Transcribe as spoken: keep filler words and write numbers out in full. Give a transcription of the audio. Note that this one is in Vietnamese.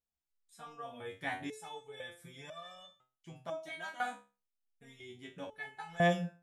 xong rồi càng đi sâu về phía trung tâm trái đất á thì nhiệt độ càng tăng lên.